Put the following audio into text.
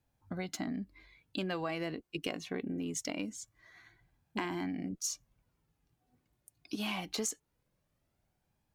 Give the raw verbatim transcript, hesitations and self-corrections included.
written in the way that it gets written these days. And yeah, just